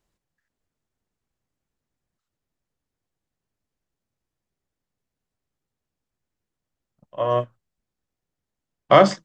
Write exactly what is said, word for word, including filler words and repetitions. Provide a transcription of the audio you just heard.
اه، اصلا